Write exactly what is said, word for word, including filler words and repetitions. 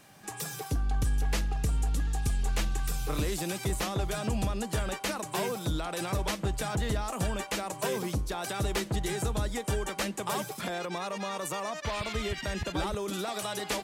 relation ਕੀ ਸਾਲ ਵਿਆਹ ਨੂੰ ਮੰਨ ਜਾਣ ਕਰਦੇ ਓ ਲਾੜੇ ਨਾਲੋਂ ਵੱਧ ਚਾਜ ਯਾਰ ਹੁਣ ਕਰਦੇ ਉਹੀ ਚਾਚਾ ਦੇ ਵਿੱਚ ਜੇ ਸਵਾਈਏ ਕੋਟ ਪੈਂਟ ਬਾਈ ਫੈਰ ਮਾਰ ਮਾਰ ਸਾਲਾ ਪਾੜ ਦਈਏ ਟੈਂਟ ਲਾ ਲੋ ਲੱਗਦਾ ਜੇ